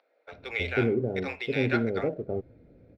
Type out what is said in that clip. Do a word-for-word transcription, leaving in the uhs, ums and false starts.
Và tôi nghĩ Tôi là nghĩ là cái thông tin cái này thông rất tin này là rất là cần.